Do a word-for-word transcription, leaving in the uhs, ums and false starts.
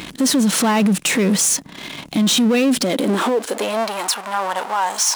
This was a flag of truce, and she waved it in the hope that the Indians would know what it was.